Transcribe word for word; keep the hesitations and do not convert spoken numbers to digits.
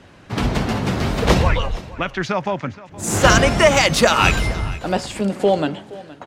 Left herself open. Sonic the Hedgehog. A message from the foreman.